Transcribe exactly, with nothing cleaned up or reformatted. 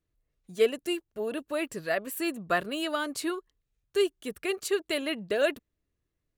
ییٚلہ تُہۍ پوٗرٕ پٲٹھۍ ربہِ سۭتۍ برنہٕ یوان چھِوٕ، تُہۍ کتھ کٔنۍ چھِوٕ تیٚلہ ڈٲرٹ؟